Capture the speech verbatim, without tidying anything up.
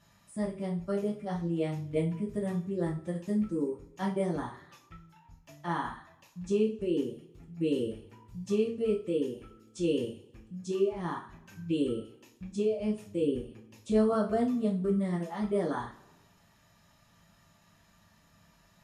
Berdasarkan pada keahlian dan keterampilan tertentu adalah A. J P, B. J P T, C. J A, D. J F T. Jawaban yang benar adalah